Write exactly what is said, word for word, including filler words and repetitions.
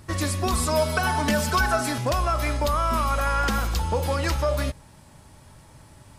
Expulso, pego minhas coisas e vou logo embora. Ou ponho fogo em